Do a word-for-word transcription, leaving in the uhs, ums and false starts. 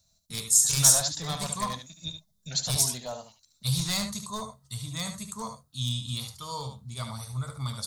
Es, es una es lástima porque no está es, publicado. Es idéntico, es idéntico y, y esto, digamos, es una recomendación